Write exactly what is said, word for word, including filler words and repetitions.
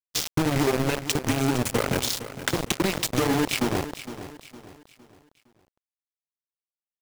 who you are meant to be in furnace. Complete the ritual.